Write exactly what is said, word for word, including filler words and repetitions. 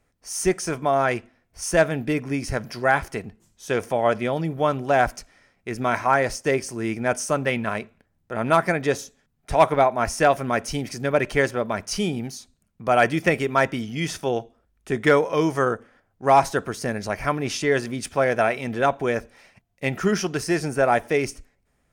Six of my seven big leagues have drafted so far. The only one left is my highest stakes league, and that's Sunday night. But I'm not going to just talk about myself and my teams because nobody cares about my teams. But I do think it might be useful to go over roster percentage, like how many shares of each player that I ended up with, and crucial decisions that I faced